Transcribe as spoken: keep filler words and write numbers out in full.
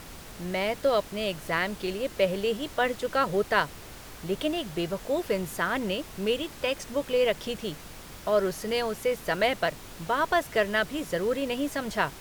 मैं तो अपने एग्ज़ाम के लिए पहले ही पढ़ चुका होता, लेकिन एक बेवकूफ़ इंसान ने मेरी टेक्स्ट बुक ले रखी थी और उसने उसे समय पर वापस करना भी ज़रूरी नहीं समझा।